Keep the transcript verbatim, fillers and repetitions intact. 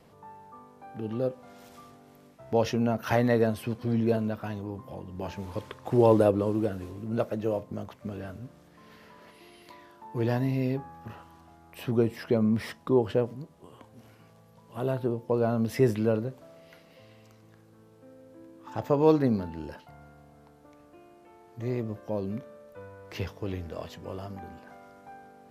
Dedilar, boshimdan qaynagan suv quyilganda qangi bo'lib qoldi. Boshimga katta kuvalda bilan urgandek bo'ldi. Bundaqa javobni men kutmagandim. O'ylanib, suvga tushgan mushukka o'xshab g'alati bo'lib qolganimni sezdilarda. Xafa bo'ldingmi dedilar. Deb bo'lib qoldim. Ke qo'lingni ochib olam dedilar.